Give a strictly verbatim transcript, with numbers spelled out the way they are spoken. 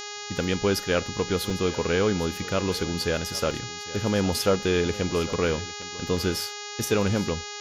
Y también puedes crear tu propio asunto de correo y modificarlo según sea necesario. Déjame mostrarte el ejemplo del correo. Entonces, este era un ejemplo.